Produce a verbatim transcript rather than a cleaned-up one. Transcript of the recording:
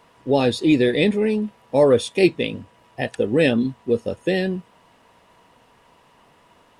was either entering or escaping at the rim with a thin